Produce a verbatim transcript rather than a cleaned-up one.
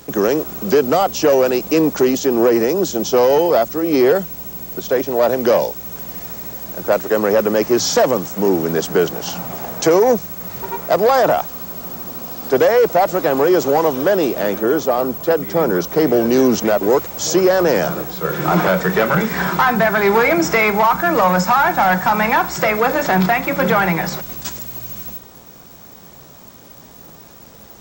Anchoring did not show any increase in ratings, and so after a year, the station let him go. And Patrick Emery had to make his seventh move in this business to Atlanta. Today, Patrick Emery is one of many anchors on Ted Turner's cable news network, C N N. I'm Patrick Emery. I'm Beverly Williams. Dave Walker, Lois Hart are coming up. Stay with us, and thank you for joining us.